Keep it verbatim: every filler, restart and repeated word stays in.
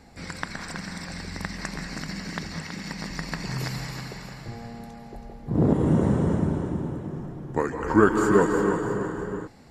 By Craig Thuff.